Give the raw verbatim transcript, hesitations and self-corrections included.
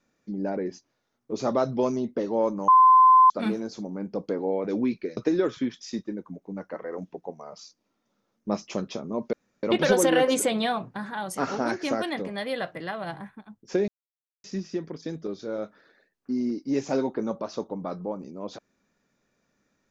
similares. O sea, Bad Bunny pegó, ¿no? También mm. en su momento pegó The Weeknd. Taylor Swift sí tiene como que una carrera un poco más, más choncha, ¿no? Pero, pero, sí, pues pero se rediseñó. Ajá, o sea, Ajá, hubo un tiempo exacto. en el que nadie la pelaba. Ajá. Sí, sí, cien por ciento. O sea, y, y es algo que no pasó con Bad Bunny, ¿no? O sea,